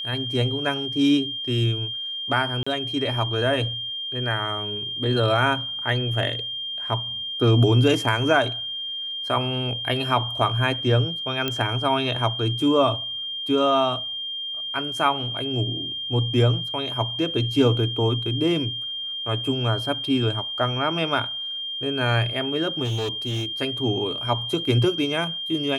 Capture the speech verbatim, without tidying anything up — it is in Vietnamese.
Anh thì anh cũng đang thi thì ba tháng nữa anh thi đại học rồi đây, nên là bây giờ á anh phải học từ bốn rưỡi sáng dậy, xong anh học khoảng hai tiếng, xong anh ăn sáng, xong anh lại học tới trưa. Trưa ăn xong anh ngủ một tiếng, xong anh lại học tiếp tới chiều, tới tối, tới đêm. Nói chung là sắp thi rồi, học căng lắm em ạ. Nên là em mới lớp mười một thì tranh thủ học trước kiến thức đi nhá, chứ như